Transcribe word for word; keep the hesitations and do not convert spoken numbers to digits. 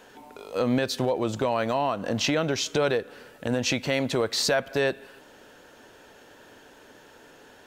amidst what was going on. And she understood it, and then she came to accept it.